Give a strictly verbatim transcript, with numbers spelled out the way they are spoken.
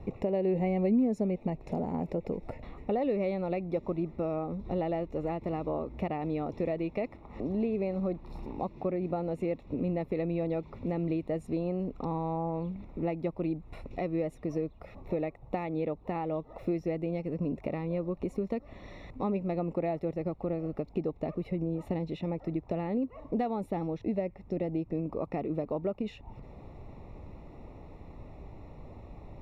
itt a lelőhelyen, vagy mi az, amit megtaláltatok? A lelőhelyen a leggyakoribb lelet az általában kerámia töredékek. Lévén, hogy akkoriban azért mindenféle műanyag nem létezvén, a leggyakoribb evőeszközök, főleg tányérok, tálak, főzőedények, ezek mind kerámiából készültek. Amik meg amikor eltörtek, akkor azokat kidobták, úgyhogy mi szerencsésen meg tudjuk találni. De van számos üvegtöredékünk, akár üvegablak is.